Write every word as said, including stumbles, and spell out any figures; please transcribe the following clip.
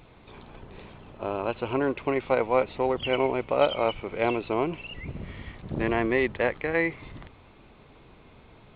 Uh, that's a one hundred twenty-five watt solar panel I bought off of Amazon. Then I made that guy.